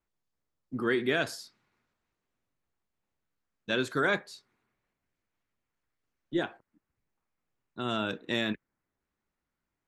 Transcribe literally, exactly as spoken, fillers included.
Great guess. That is correct. Yeah. Uh, and